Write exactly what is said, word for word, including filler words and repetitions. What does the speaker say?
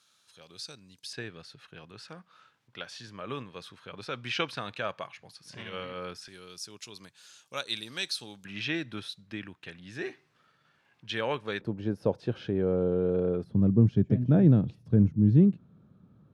souffrir de ça, Nipsey va souffrir de ça, Glasses Malone va souffrir de ça. Bishop, c'est un cas à part, je pense. C'est, mmh. euh, c'est, euh, c'est autre chose. Mais voilà. Et les mecs sont obligés de se délocaliser. J-Rock va être obligé de sortir chez, euh, son album chez Tech Nine, Strange Music.